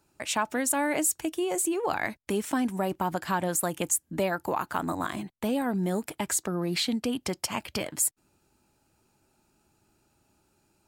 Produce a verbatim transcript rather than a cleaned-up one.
Shoppers are as picky as you are. They find ripe avocados like it's their guac on the line. They are milk expiration date detectives.